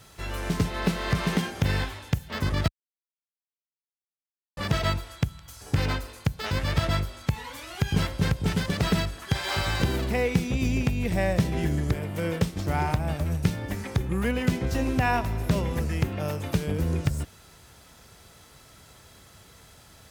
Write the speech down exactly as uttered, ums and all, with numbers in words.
Hey, have you ever tried really reaching out for the others?